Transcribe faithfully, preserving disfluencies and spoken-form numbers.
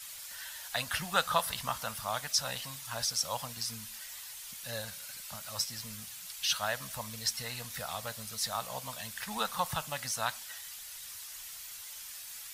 Ein kluger Kopf, ich mache dann Fragezeichen, heißt es auch in diesem, äh, aus diesem Schreiben vom Ministerium für Arbeit und Sozialordnung. Ein kluger Kopf hat mal gesagt,